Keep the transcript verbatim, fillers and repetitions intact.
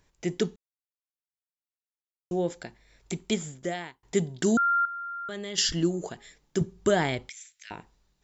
Ты тупая, ты пизда, ты дура, шлюха, тупая пизда.